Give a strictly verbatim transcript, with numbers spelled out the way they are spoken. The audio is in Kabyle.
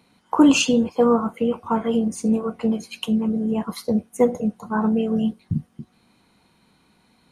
Kullec yemtawa ɣef yiqerra-nsen iwakken ad fken amedya ɣef tmettant n tɣermiwin.